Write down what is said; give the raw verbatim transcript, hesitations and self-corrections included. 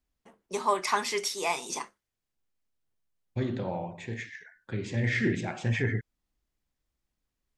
以后尝试体验一下。可以的哦，确实是可以先试一下，先试试。